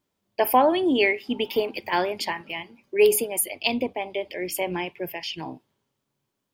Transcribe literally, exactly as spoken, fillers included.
The following year he became Italian champion, racing as an independent or semi-professional.